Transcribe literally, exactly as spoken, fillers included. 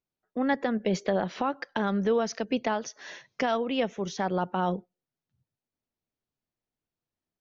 Una tempesta de foc a ambdues capitals que hauria forçat la pau.